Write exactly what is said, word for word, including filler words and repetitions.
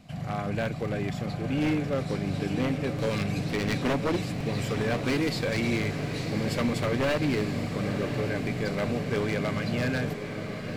a hablar con la dirección jurídica, con el intendente, con de Necrópolis, con Soledad Pérez. Ahí comenzamos a hablar y el, con el doctor Enrique Ramos de hoy a la mañana.